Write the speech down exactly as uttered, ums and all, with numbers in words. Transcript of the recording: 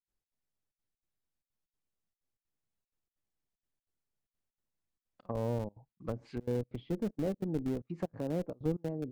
اه بس في الشتاء سمعت ان بيبقى في سخانات اظن يعني